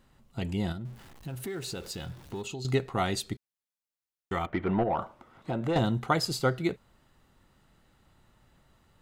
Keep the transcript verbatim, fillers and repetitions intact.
again, and fear sets in. Bushels get priced because they drop even more. And then prices start to get